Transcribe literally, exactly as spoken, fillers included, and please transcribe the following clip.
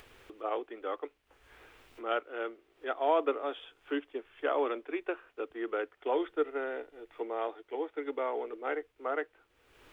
gebouwd in Dokkum. Maar um, ja, ouder als vijftien vierentwintig, dat hier bij het klooster, uh, het voormalige kloostergebouw aan de markt, markt